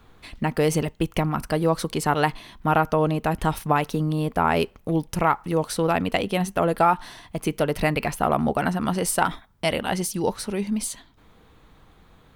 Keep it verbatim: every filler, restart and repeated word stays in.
näköiselle pitkän matkan juoksukisalle, maratonia tai Tough Vikingia tai ultrajuoksua tai mitä ikinä sitten olikaan, että sitten oli trendikästä olla mukana semmoisissa erilaisissa juoksuryhmissä.